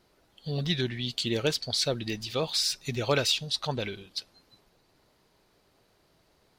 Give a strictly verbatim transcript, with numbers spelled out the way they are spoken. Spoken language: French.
On dit de lui qu'il est responsable des divorces et des relations scandaleuses.